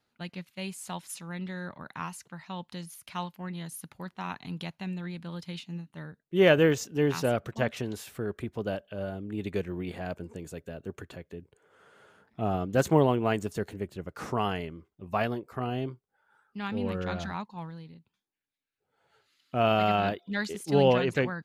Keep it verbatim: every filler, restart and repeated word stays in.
Like if they self-surrender or ask for help, does California support that and get them the rehabilitation that they're Yeah, there's there's asking uh, for? protections for people that um, need to go to rehab and things like that. They're protected. Um, that's more along the lines if they're convicted of a crime, a violent crime. No, I mean like or drugs uh, or alcohol related. Like if uh, a nurse is it- stealing well, drugs if at it work,